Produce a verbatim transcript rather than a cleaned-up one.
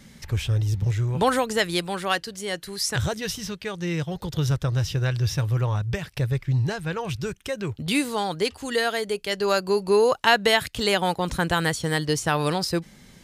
Cochin-Lise, bonjour. Bonjour Xavier, bonjour à toutes et à tous. Radio six au cœur des rencontres internationales de Cerf-Volant à Berck avec une avalanche de cadeaux. Du vent, des couleurs et des cadeaux à gogo. À Berck, les rencontres internationales de Cerf-Volant se